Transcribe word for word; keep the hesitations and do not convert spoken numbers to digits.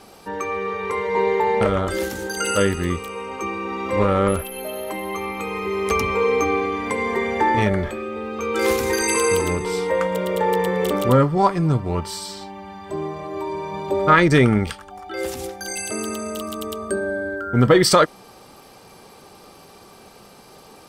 her baby were in the woods. Were what in the woods? Hiding. When the baby started...